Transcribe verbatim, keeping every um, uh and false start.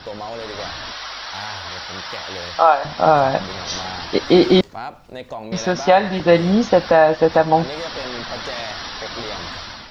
ตัวเมาส์เลยดีกว่าอ่าเดี๋ยวผมแกะเลย Ouais, ouais. Et, et, et... ปั๊บในกล่องมีอะไรบ้าง Social des amis, ça t'a, ça t'a manqué.